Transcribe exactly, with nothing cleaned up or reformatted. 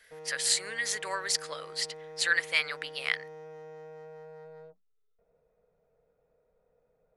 So soon as the door was closed, Sir Nathaniel began.